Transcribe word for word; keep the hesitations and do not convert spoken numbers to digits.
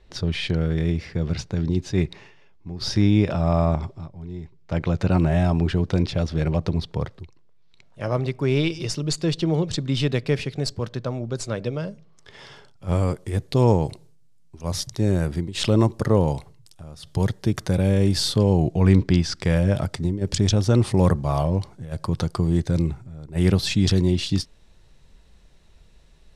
což jejich vrstevníci musí a, a oni takhle teda ne a můžou ten čas věnovat tomu sportu. Já vám děkuji. Jestli byste ještě mohl přiblížit, jaké všechny sporty tam vůbec najdeme? Je to vlastně vymyšleno pro sporty, které jsou olympijské a k nim je přiřazen florbal jako takový ten nejrozšířenější.